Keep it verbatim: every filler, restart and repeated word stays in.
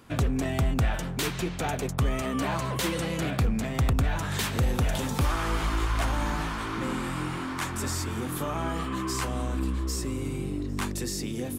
demand now, make it by the grand now, feeling in command now. They're looking right at me to see if I succeed, to see if